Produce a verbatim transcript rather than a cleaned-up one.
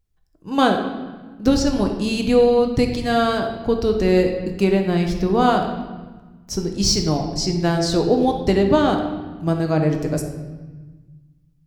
まあどうしても医療的なことで受けれない人はその医師の診断書を持ってれば免れるというか、